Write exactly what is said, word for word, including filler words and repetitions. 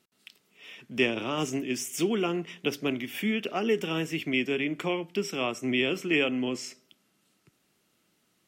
Der Rasen ist so lang, dass man gefühlt alle dreißig Meter den Korb des Rasenmähers leeren muss.